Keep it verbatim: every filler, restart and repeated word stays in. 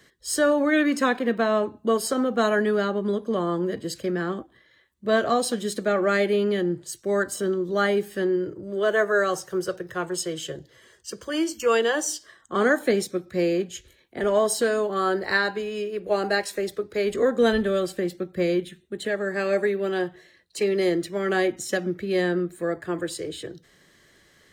So we're going to be talking about, well, some about our new album, Look Long, that just came out, but also just about writing and sports and life and whatever else comes up in conversation. So please join us on our Facebook page and also on Abby Wambach's Facebook page or Glennon Doyle's Facebook page, whichever, however you want to tune in tomorrow night, seven p m for a conversation.